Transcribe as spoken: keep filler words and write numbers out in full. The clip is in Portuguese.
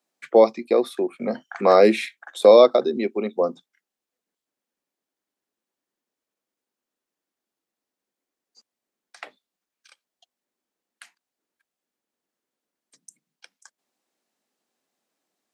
esporte que é o surf, né? Mas só academia por enquanto.